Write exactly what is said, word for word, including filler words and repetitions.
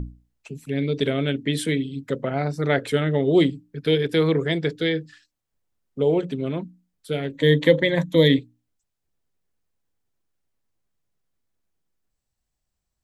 sufriendo tirado en el piso y capaz reacciona como, uy, esto, esto es urgente, esto es lo último, ¿no? O sea, ¿qué, qué opinas tú ahí?